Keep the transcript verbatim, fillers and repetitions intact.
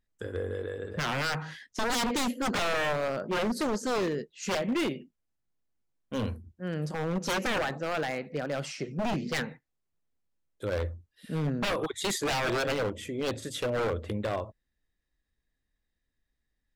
对对对对对对。好，那今天第四个元素是旋律。嗯嗯，从节奏完之后来聊聊旋律，这样。对，嗯，那我其实啊，我觉得很有趣，因为之前我有听到